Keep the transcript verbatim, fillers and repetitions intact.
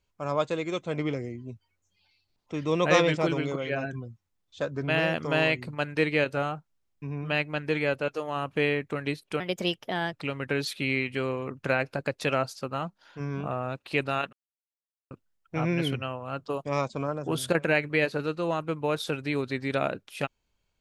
और हवा चलेगी तो ठंड भी लगेगी। तो ये दोनों अरे काम एक साथ बिल्कुल होंगे बिल्कुल भाई रात यार। में, शायद दिन में मैं तो मैं एक वही। मंदिर गया था। हम्म। मैं एक मंदिर गया था तो वहाँ पे ट्वेंटी ट्वेंटी थ्री किलोमीटर्स की जो ट्रैक था, कच्चा रास्ता था। हम्म। आ, केदार, आपने हम्म। सुना होगा तो। हाँ सुना ना, सुना। उसका ट्रैक भी ऐसा था, तो वहाँ पे बहुत सर्दी होती थी रात शाम